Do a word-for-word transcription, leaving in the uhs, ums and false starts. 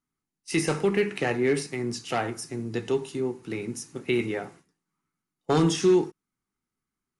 She supported carriers in strikes in the Tokyo Plains area. Honshu